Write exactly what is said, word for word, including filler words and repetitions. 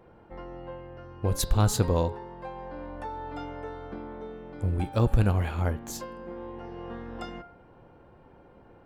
what's possible when we open our hearts